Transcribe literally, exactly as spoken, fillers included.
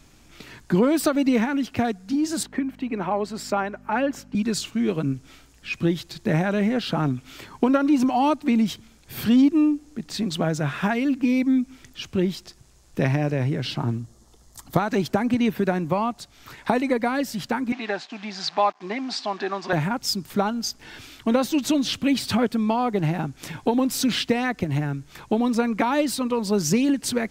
Größer wird die Herrlichkeit dieses künftigen Hauses sein als die des früheren, spricht der Herr der Herrscher. Und an diesem Ort will ich Frieden bzw. Heil geben, spricht der Herr der Herrscher. Vater, ich danke dir für dein Wort. Heiliger Geist, ich danke dir, dass du dieses Wort nimmst und in unsere Herzen pflanzt und dass du zu uns sprichst heute Morgen, Herr, um uns zu stärken, Herr, um unseren Geist und unsere Seele zu erkennen,